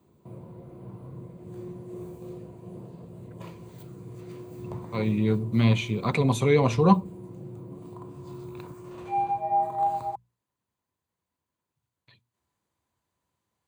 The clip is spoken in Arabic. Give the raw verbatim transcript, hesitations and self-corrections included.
طيب ماشي، أكلة مصرية مشهورة.